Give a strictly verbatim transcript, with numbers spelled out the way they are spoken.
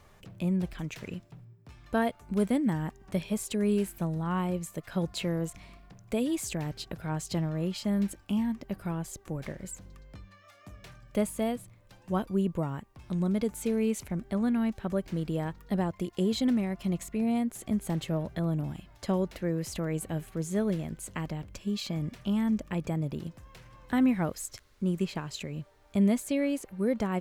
in the country. But within that, the histories, the lives, the cultures, they stretch across generations and across borders. This is What We Brought, a limited series from Illinois Public Media about the Asian American experience in Central Illinois, told through stories of resilience, adaptation, and identity. I'm your host, Nidhi Shastri. In this series, we're diving